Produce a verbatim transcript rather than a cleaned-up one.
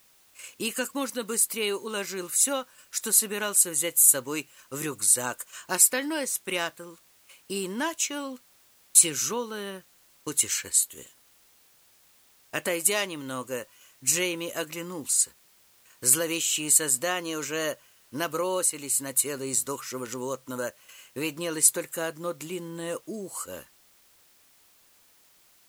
и как можно быстрее уложил все, что собирался взять с собой в рюкзак, остальное спрятал и начал тяжелое путешествие. Отойдя немного, Джейми оглянулся. Зловещие создания уже набросились на тело издохшего животного. Виднелось только одно длинное ухо.